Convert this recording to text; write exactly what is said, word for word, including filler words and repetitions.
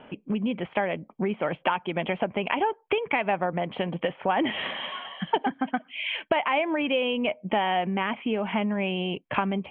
we need to start a resource document or something. I don't think I've ever mentioned this one. But I am reading the Matthew Henry commentary